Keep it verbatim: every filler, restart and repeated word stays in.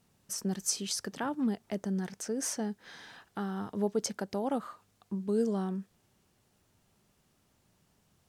с нарциссической травмой — это нарциссы, в опыте которых было